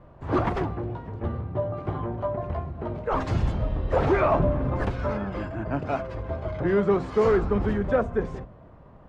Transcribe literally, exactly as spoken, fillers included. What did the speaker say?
Ryuzo's stories don't do you justice.